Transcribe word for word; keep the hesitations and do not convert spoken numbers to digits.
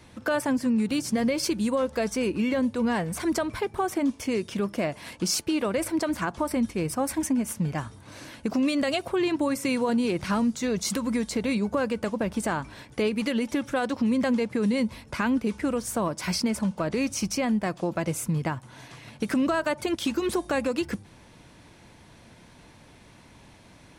물가 상승률이 지난해 십이월까지 일 년 동안 삼 점 팔 퍼센트 기록해 십일월에 삼 점 사 퍼센트에서 상승했습니다. 국민당의 콜린 보이스 의원이 다음 주 지도부 교체를 요구하겠다고 밝히자 데이비드 리틀 프라우드 국민당 대표는 당 대표로서 자신의 성과를 지지한다고 말했습니다. 금과 같은 기금속 가격이 급